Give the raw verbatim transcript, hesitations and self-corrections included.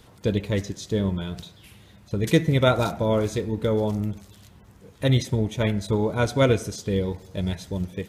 dedicated steel mount. So the good thing about that bar is it will go on any small chainsaw as well as the Stihl M S one fifty.